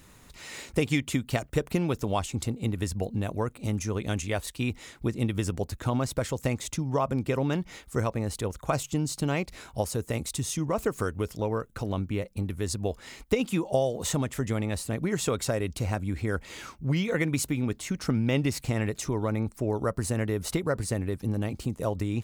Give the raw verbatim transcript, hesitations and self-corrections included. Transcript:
Thank you to Kat Pipkin with the Washington Indivisible Network and Julie Andrzejewski with Indivisible Tacoma. Special thanks to Robin Gittleman for helping us deal with questions tonight. Also thanks to Sue Rutherford with Lower Columbia Indivisible. Thank you all so much for joining us tonight. We are so excited to have you here. We are going to be speaking with two tremendous candidates who are running for representative, state representative in the nineteenth L D.